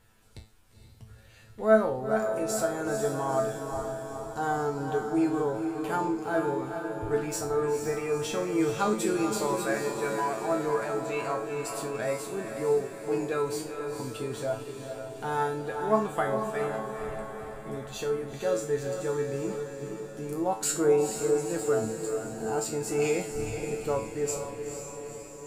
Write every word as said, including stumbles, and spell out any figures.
Well, that is CyanogenMod, and we will come, I will release another video showing you how to install CyanogenMod on your L G L P S two X with your Windows computer. And one final thing I need to show you, because this is Jelly Bean, the lock screen is different. As you can see here, we've got this